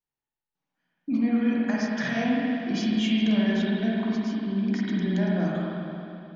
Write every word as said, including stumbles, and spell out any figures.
Une rue Astrelle est située dans la zone linguistique mixte de Navarre.